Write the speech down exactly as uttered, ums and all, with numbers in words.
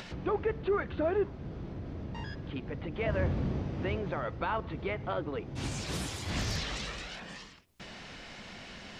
Don't get too excited. Keep it together. Things are about to get ugly.